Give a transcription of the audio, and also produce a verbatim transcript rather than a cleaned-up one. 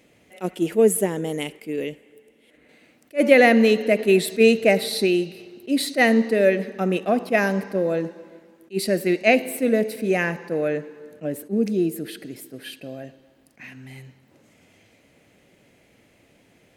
aki hozzá menekül. Kegyelem néktek és békesség Istentől, a mi atyánktól, és az ő egyszülött fiától, az Úr Jézus Krisztustól. Amen.